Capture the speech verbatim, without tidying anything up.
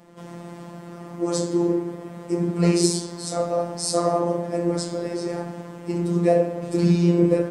was to in place Sabah, Sarawak and West Malaysia into that dream that